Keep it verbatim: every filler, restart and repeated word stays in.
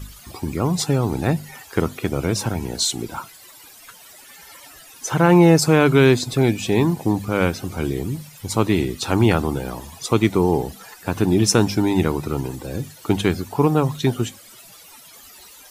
풍경 서영은의 그렇게 너를 사랑해였습니다. 사랑의 서약을 신청해주신 공팔삼팔 님, 서디 잠이 안 오네요. 서디도 같은 일산 주민이라고 들었는데 근처에서 코로나 확진 소식